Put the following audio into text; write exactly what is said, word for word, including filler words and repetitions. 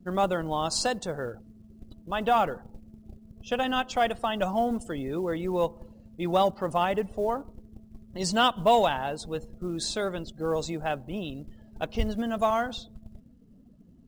Her mother-in-law said to her, "My daughter, should I not try to find a home for you where you will be well provided for? Is not Boaz, with whose servants' girls you have been, a kinsman of ours?"